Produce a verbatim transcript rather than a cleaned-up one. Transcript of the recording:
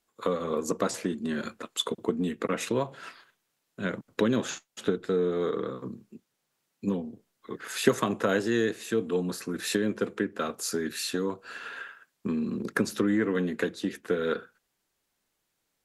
э, за последние там, сколько дней прошло, э, понял, что это ну, все фантазии, все домыслы, все интерпретации, все м, конструирование каких-то